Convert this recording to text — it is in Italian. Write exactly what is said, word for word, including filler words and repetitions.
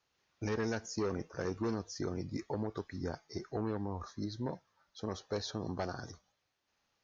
Le relazioni tra le due nozioni di omotopia e omeomorfismo sono spesso non banali.